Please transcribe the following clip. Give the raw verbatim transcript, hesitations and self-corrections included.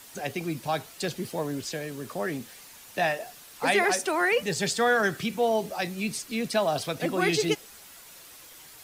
I think we talked just before we started recording that. Is I, there a story? I, is there a story or people? I, you you tell us what people like, usually.